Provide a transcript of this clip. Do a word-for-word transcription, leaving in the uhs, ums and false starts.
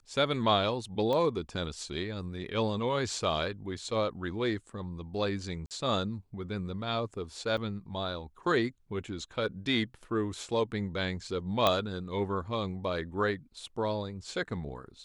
Seven miles below the Tennessee, on the Illinois side, we sought relief from the blazing sun within the mouth of Seven Mile Creek, which is cut deep through sloping banks of mud and overhung by great sprawling sycamores.